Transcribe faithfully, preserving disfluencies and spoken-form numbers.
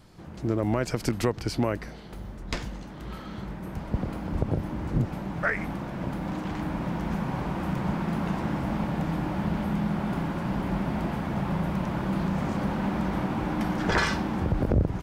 And then I might have to drop this mic. Hey!